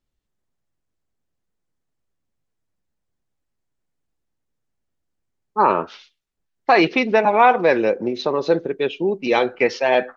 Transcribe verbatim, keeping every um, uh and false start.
Ah, sai, i film della Marvel mi sono sempre piaciuti, anche se